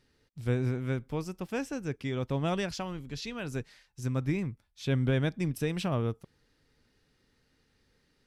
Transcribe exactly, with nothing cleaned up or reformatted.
ופה זה תופס את זה, כאילו, אתה אומר לי עכשיו המפגשים האלה, זה מדהים, שהם באמת נמצאים שם,